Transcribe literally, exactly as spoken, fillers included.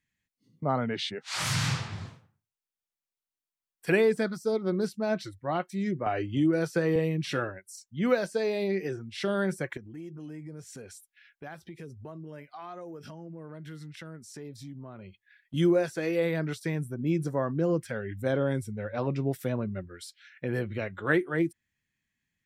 not an issue. Today's episode of The Mismatch is brought to you by U S A A Insurance. U S A A is insurance that could lead the league in assist. That's because bundling auto with home or renter's insurance saves you money. U S A A understands the needs of our military, veterans, and their eligible family members, and they've got great rates